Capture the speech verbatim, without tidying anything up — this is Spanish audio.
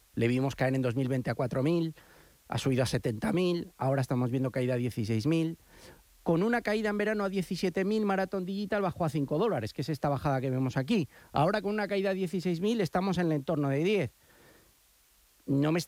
Le vimos caer en dos mil veinte a cuatro mil, ha subido a setenta mil, ahora estamos viendo caída a dieciséis mil. Con una caída en verano a diecisiete mil, Marathon Digital bajó a cinco dólares, que es esta bajada que vemos aquí. Ahora con una caída a dieciséis mil estamos en el entorno de diez. No me,